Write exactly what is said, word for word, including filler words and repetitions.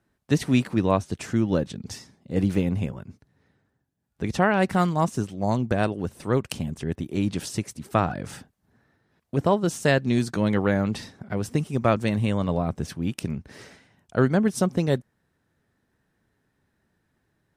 This week, we lost a true legend, Eddie Van Halen. The guitar icon lost his long battle with throat cancer at the age of sixty-five. With all this sad news going around, I was thinking about Van Halen a lot this week, and I remembered something I'd